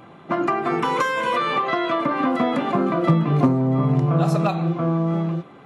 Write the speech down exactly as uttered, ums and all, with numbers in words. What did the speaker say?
Đó, sắp lập.